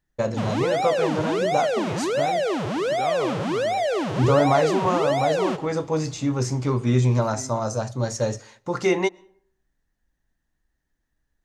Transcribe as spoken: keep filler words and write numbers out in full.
adrenalina, eu tô aprendendo a lidar com isso, cara. Da hora. Então é mais uma, mais uma coisa positiva, assim, que eu vejo em relação às artes marciais. Porque nem